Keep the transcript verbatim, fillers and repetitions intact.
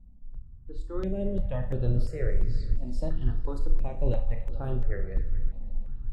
The storyline was darker than the series, and set in a post-apocalyptic time period.